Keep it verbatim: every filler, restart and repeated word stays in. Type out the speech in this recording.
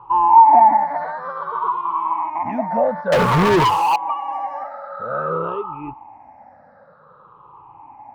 You goats are good. I like it.